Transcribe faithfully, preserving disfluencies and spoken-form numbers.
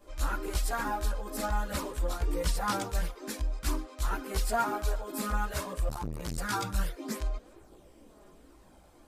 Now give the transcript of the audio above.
Ake chave utale utu ake chave. Ake chave utale utu ake chave.